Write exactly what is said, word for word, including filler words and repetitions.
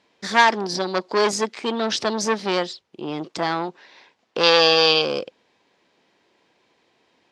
agarrar-nos a uma coisa que não estamos a ver. E então é,